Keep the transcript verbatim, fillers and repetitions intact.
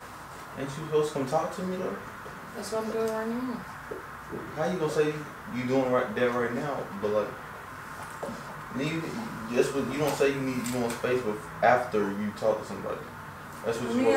Ain't you supposed to come talk to me though? That's what I'm doing right now. How you gonna say you doing right that right now? But like, need just you don't say you need you want space, but after you talk to somebody, that's what you want.